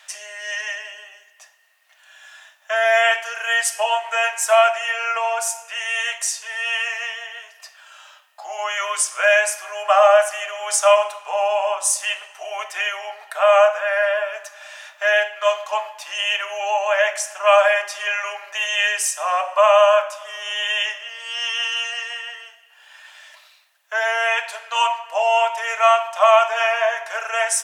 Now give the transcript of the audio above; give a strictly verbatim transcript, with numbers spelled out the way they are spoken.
Et respondens ad illos dixit, cuius vestrum asinus aut vos in puteum cadet, et non continuo extra et illum dies abbati. Et non poterant adec res